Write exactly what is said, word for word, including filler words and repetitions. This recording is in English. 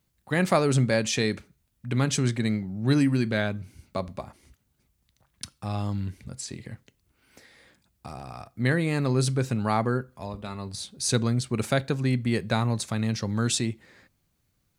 Grandfather was in bad shape. Dementia was getting really, really bad. Blah, blah, blah. Um, let's see here. Uh, Mary Ann, Elizabeth, and Robert, all of Donald's siblings, would effectively be at Donald's financial mercy.